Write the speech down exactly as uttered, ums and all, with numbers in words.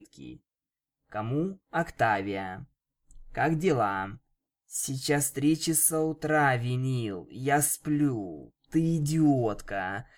Кому? Октавия. Как дела? Сейчас три часа утра, Винил. Я сплю. Ты идиотка.